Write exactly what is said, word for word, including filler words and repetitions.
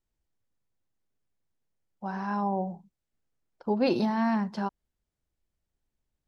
Wow, thú vị nha. Trời.